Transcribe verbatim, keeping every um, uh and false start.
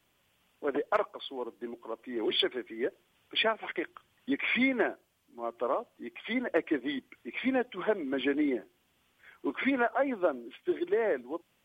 وهذه أرقى صور الديمقراطية والشفافية باش يعرف الحقيقة. يكفينا معطرات، يكفينا أكاذيب، يكفينا تهم مجانية، ويكفينا أيضا استغلال